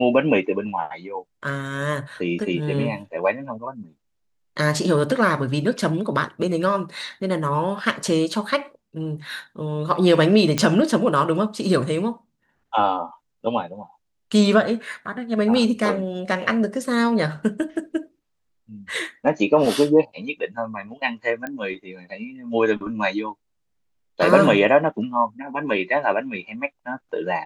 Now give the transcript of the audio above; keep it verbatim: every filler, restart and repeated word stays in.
mua bánh mì từ bên ngoài vô, À, thì tức thì thì mới ăn, tại quán nó không có bánh mì. À chị hiểu rồi, tức là bởi vì nước chấm của bạn bên đấy ngon nên là nó hạn chế cho khách ừ, ừ, gọi nhiều bánh mì để chấm nước chấm của nó đúng không? Chị hiểu thế đúng không? Ờ, đúng rồi, đúng rồi. Kỳ vậy, bán được nhiều bánh mì Ờ, thì thường càng càng ăn được cái sao nhỉ? ừ. Nó chỉ có một cái giới hạn nhất định thôi, mày muốn ăn thêm bánh mì thì mày phải mua từ bên ngoài vô, tại bánh mì ở À, đó nó cũng ngon, nó bánh mì đó là bánh mì handmade, nó tự làm.